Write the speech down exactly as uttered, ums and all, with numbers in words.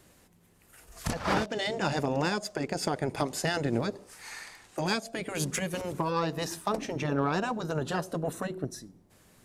At the open end I have a loudspeaker so I can pump sound into it. The loudspeaker is driven by this function generator with an adjustable frequency.